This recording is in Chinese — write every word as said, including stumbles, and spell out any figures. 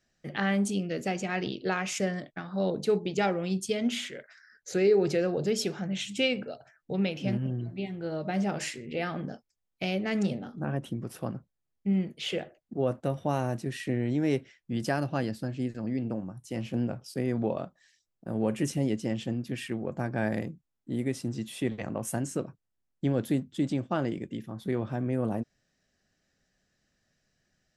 安安静静的在家里拉伸，然后就比较容易坚持。所以我觉得我最喜欢的是这个，我每天可能练个半小时这样的。哎、嗯，那你呢？那还挺不错呢。嗯，是我的话，就是因为瑜伽的话也算是一种运动嘛，健身的，所以我，呃，我之前也健身，就是我大概一个星期去两到三次吧，因为我最最近换了一个地方，所以我还没有来。